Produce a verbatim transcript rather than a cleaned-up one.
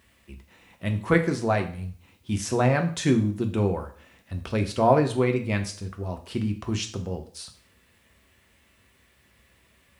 And quick as lightning, he slammed to the door and placed all his weight against it while Kitty pushed the bolts.